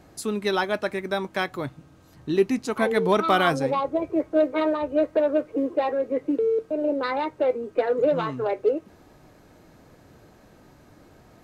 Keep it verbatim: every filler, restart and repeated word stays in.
सुन के लागत तक एकदम का कही लिट्टी चोखा के भोर परा जाए राजा के सोझा लागे सब फिंचारो जैसी नया तरीका उहे बात बाटे